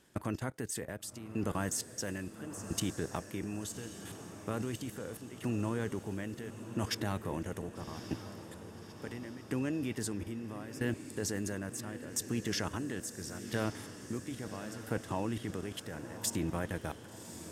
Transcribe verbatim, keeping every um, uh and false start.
Kontakte zu Epstein bereits seinen Prinzentitel abgeben musste, war durch die Veröffentlichung neuer Dokumente noch stärker unter Druck geraten. Bei den Ermittlungen geht es um Hinweise, dass er in seiner Zeit als britischer Handelsgesandter möglicherweise vertrauliche Berichte an Epstein weitergab.